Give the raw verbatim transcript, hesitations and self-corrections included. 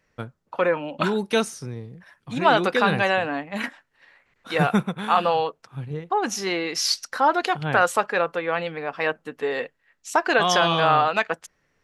はい。これも。陽キャっすね。あれ、陽キャ今だと考えじゃないですか？られない。いや、あの、あれ。当時、しカードキャプはい。ターさくらというアニメが流行ってて、さくらちゃんが、あなんか